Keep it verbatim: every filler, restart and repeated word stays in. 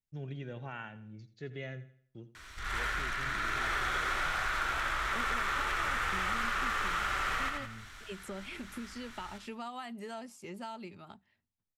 努力的话，你这边读博士申请下去了。我我刚好奇一件事情，就是嗯你昨天不是把十八万寄到学校里吗？